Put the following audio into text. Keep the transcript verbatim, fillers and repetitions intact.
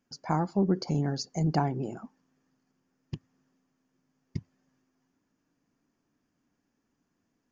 most powerful retainers and daimyo.